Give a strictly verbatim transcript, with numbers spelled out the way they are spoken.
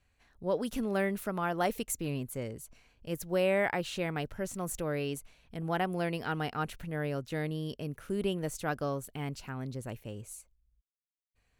what we can learn from our life experiences. It's where I share my personal stories and what I'm learning on my entrepreneurial journey, including the struggles and challenges I face.